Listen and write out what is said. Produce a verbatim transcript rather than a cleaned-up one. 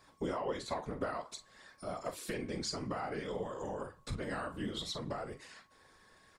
We're always talking about uh, offending somebody or, or putting our views on somebody.